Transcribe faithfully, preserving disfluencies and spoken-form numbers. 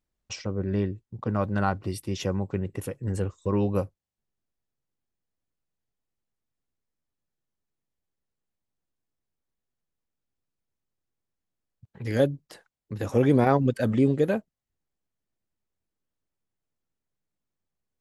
عشرة بالليل ممكن نقعد نلعب بلاي ستيشن، ممكن نتفق ننزل خروجه. بجد؟ بتخرجي معاهم وتقابليهم كده؟